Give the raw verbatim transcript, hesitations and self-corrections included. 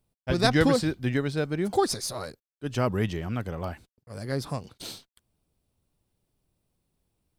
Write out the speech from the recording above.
Did, did, you ever see, did you ever see that video? Of course I saw it. Good job, Ray J. I'm not going to lie. Oh, that guy's hung.